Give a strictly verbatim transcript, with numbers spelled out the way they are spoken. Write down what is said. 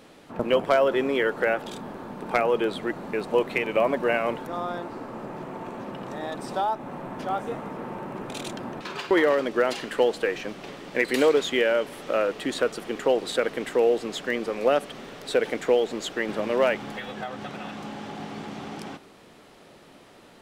No pilot in the aircraft. The pilot is re is located on the ground. And stop. Chalk it. We are in the ground control station, and if you notice, you have uh, two sets of controls: a set of controls and screens on the left, a set of controls and screens on the right.